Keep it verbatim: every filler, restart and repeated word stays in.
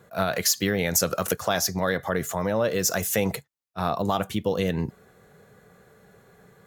uh, experience of, of the classic Mario Party formula is I think uh, a lot of people in